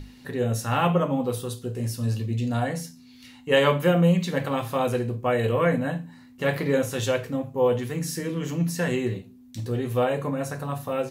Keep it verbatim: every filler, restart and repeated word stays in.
Criança, abra mão das suas pretensões libidinais. E aí, obviamente, naquela fase ali do pai herói, né? Que a criança, já que não pode vencê-lo, junte-se a ele. Então ele vai e começa aquela fase